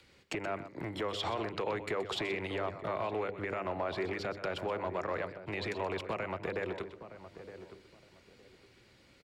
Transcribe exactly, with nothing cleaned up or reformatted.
Jos hallinto-oikeuksiin ja alueviranomaisiin lisättäisiin voimavaroja, niin silloin olisi paremmat edellytykset.